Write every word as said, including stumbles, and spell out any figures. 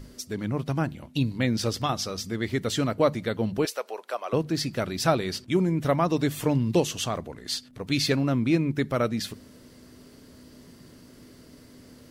de menor tamaño, inmensas masas de vegetación acuática compuesta por camalotes y carrizales y un entramado de frondosos árboles propician un ambiente para disfrutar.